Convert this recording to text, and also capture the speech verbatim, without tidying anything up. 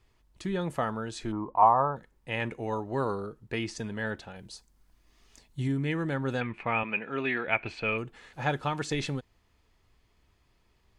two young farmers who are and or were based in the Maritimes. You may remember them from an earlier episode. I had a conversation with